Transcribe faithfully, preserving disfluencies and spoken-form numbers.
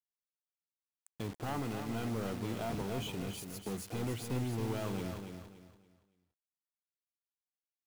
A prominent member of the abolitionists was Henderson Llewellyn.